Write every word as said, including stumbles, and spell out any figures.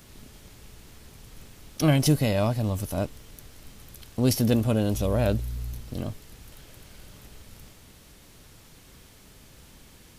Alright, two K O, I can live with that. At least it didn't put it into red, you know.